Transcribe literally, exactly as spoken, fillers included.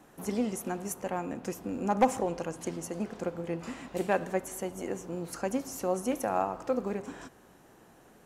Делились на две стороны, то есть на два фронта разделились. Одни, которые говорили, ребят, давайте сходить, все здесь, а кто-то говорил,